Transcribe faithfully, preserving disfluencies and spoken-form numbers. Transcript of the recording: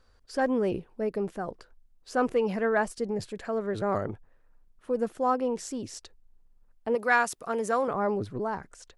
Suddenly, Wakem felt something had arrested Mister Tulliver's arm, for the flogging ceased, and the grasp on his own arm was relaxed.